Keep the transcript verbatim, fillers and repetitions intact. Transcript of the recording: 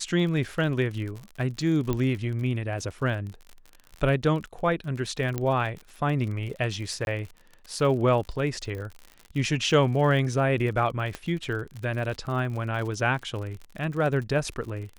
extremely friendly of you. I do believe you mean it as a friend. But I don't quite understand why, finding me, as you say, so well placed here, you should show more anxiety about my future than at a time when I was actually, and rather desperately,